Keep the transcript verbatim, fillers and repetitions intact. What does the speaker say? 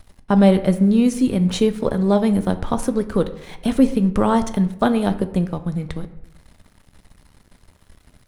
I made it as newsy and cheerful and loving as I possibly could. Everything bright and funny I could think of went into it.